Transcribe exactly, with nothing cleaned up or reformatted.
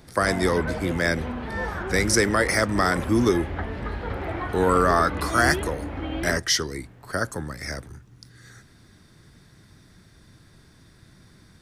Find the old He-Man things. They might have them on Hulu or uh, Crackle, actually. Crackle might have them.